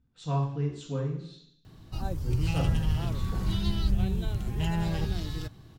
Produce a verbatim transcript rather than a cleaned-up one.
Softly it sways.